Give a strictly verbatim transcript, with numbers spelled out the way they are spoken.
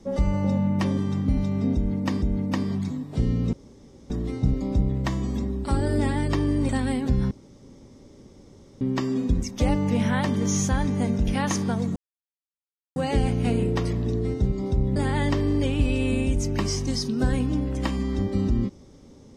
All I need time to get behind the sun and cast my weight. All I need is peace, this mind.